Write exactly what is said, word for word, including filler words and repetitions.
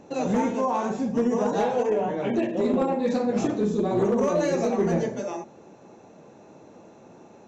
మీకు ఆ విషయం తెలియదా? అంటే తీర్మానం చేసిన విషయం తెలుసు.